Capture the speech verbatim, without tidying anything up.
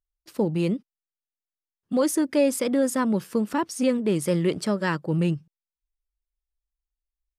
phổ biến. Mỗi sư kê sẽ đưa ra một phương pháp riêng để rèn luyện cho gà của mình.